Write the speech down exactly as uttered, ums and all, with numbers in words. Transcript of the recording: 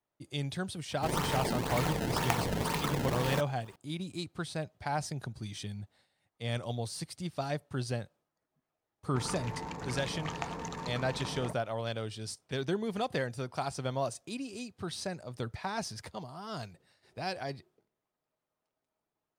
in terms of shots and shots on target, this game is almost even, but Orlando had eighty-eight percent passing completion and almost sixty-five percent percent possession. And that just shows that Orlando is just, they're, they're moving up there into the class of M L S. eighty-eight percent of their passes. Come on. That I